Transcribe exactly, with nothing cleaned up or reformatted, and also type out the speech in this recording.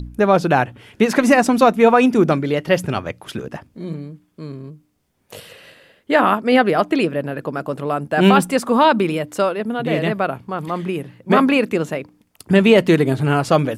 det var sådär. Ska vi säga som så att vi var inte utan biljett resten av veckoslutet. Mm, mm. Ja, men jag blir alltid livrädd när det kommer kontrollanter. Mm. Fast jag skulle ha biljett så jag menar det, det, det. det är bara, man, man, blir, men, man blir till sig. Men vi är tydligen sådana här samvets,